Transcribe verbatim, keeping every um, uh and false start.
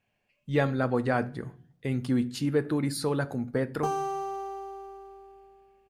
Jam la vojaĝo, en kiu ŝi veturis sola kun Petro.